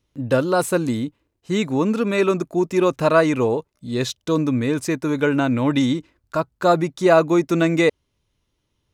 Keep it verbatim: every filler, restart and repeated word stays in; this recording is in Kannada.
ಡಲ್ಲಾಸಲ್ಲಿ ಹೀಗ್ ಒಂದ್ರ್ ಮೇಲೊಂದ್ ಕೂತಿರೋ ಥರ ಇರೋ ಎಷ್ಟೊಂದ್ ಮೇಲ್ಸೇತುವೆಗಳ್ನ ನೋಡಿ ಕಕ್ಕಾಬಿಕ್ಕಿ ಆಗೋಯ್ತು ನಂಗೆ.